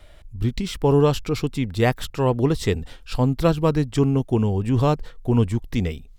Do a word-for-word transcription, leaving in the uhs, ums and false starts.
British পররাষ্ট্র সচিব Jack straw বলেছেন, সন্ত্রাসবাদের জন্য কোনও অজুহাত, কোনও যুক্তি নেই।